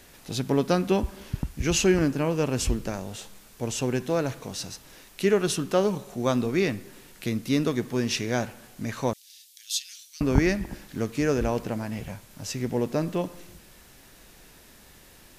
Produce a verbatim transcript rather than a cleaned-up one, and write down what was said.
Entonces, por lo tanto, yo soy un entrenador de resultados, por sobre todas las cosas. Quiero resultados jugando bien, que entiendo que pueden llegar mejor. Pero si no jugando bien, lo quiero de la otra manera. Así que, por lo tanto,